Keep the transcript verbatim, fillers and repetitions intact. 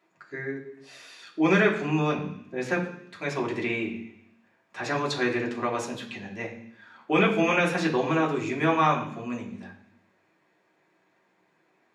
그 오늘의 본문을 통해서 우리들이 다시 한번 저희들을 돌아봤으면 좋겠는데, 오늘 본문은 사실 너무나도 유명한 본문입니다.